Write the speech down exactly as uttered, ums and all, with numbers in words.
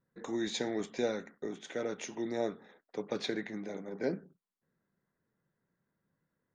Leku izen guztiak euskara txukunean topatzerik Interneten?